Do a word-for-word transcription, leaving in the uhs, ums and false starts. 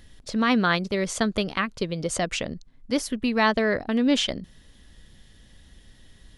To my mind, there is something active in deception. This would be rather an omission.